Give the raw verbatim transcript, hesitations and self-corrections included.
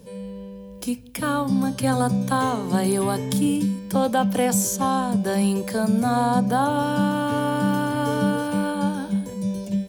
Que calma que ela tava, eu aqui toda apressada, encanada.